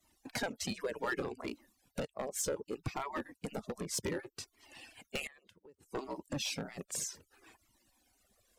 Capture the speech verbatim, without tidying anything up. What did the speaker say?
come to you in word only, but also in power in the Holy Spirit and with full assurance.